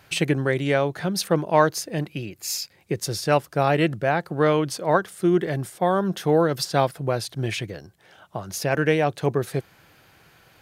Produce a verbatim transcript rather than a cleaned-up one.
Michigan Radio comes from Arts and Eats. It's a self-guided backroads art, food, and farm tour of Southwest Michigan on Saturday, October fifteenth.